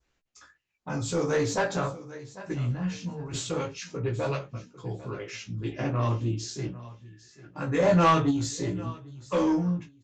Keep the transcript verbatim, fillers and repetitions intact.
And so they set up the National Research for Development Corporation, the N R D C. And the N R D C owned